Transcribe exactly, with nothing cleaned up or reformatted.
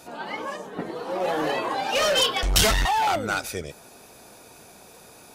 You need to... I'm not finished.